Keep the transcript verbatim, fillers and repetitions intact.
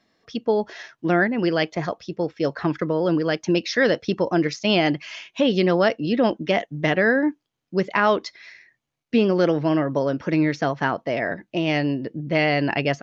People learn and we like to help people feel comfortable and we like to make sure that people understand, hey, you know what? You don't get better without being a little vulnerable and putting yourself out there. And then I guess